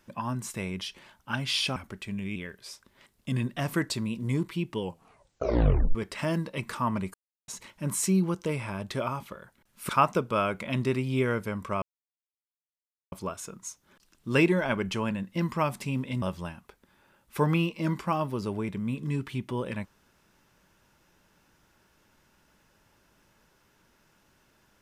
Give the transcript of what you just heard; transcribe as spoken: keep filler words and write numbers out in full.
On stage, I shot opportunity years in an effort to meet new people who attend a comedy class and see what they had to offer. Caught the bug and did a year of improv lessons. Later, I would join an improv team in Love Lamp. For me, improv was a way to meet new people in a